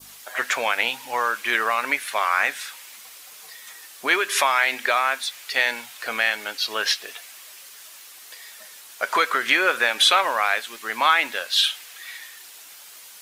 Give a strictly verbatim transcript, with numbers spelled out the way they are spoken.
chapter twenty, or Deuteronomy five, we would find God's Ten Commandments listed. A quick review of them summarized would remind us